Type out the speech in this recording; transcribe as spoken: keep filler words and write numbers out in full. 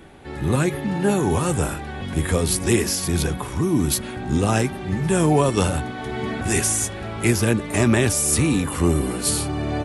like no other, because this is a cruise like no other. This is an M S C cruise.